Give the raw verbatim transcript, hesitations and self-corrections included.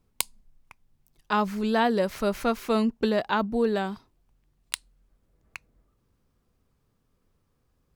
Avula le fefefem kple abola.